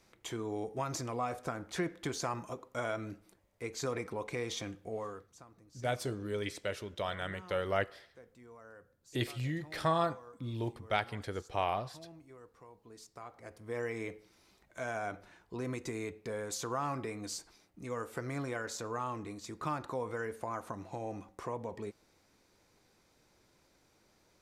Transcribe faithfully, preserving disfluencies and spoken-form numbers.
to once-in-a-lifetime trip to some um, exotic location or something. That's a really special dynamic though. Like, if you can't look back into the past, you're probably stuck at very uh, limited uh, surroundings, your familiar surroundings. You can't go very far from home, probably.